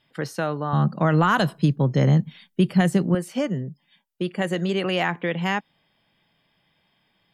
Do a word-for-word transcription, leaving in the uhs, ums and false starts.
for so long, or a lot of people didn't, because it was hidden, because immediately after it happened,